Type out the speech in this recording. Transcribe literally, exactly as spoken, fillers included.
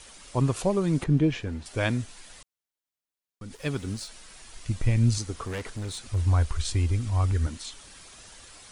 On the following conditions, then, and evidence, depends the correctness of my preceding arguments.